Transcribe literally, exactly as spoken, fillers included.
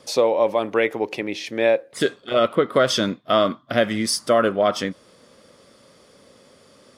So of Unbreakable Kimmy Schmidt. Uh, quick question. Um, have you started watching